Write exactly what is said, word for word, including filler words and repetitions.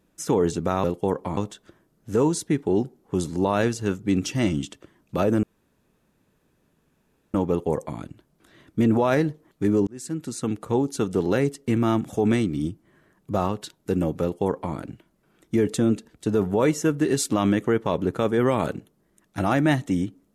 stories about Al-Qur'an, those people whose lives have been changed by the Noble Quran. Meanwhile, we will listen to some quotes of the late Imam Khomeini about the Noble Quran. You're tuned to the Voice of the Islamic Republic of Iran, and I'm Mahdi,